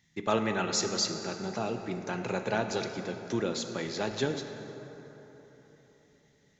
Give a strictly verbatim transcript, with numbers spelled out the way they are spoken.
principalment a la seva ciutat natal, pintant retrats, arquitectures, paisatges